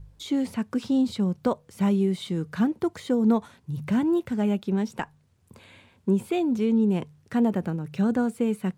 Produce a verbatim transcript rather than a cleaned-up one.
優秀作品賞と最優秀監督賞のに冠に輝きました。にせんじゅうにねんカナダとの共同制作